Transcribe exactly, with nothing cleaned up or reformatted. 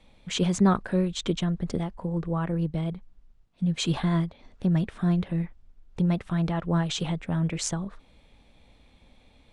If she has not courage to jump into that cold, watery bed, and if she had, they might find her. They might find out why she had drowned herself.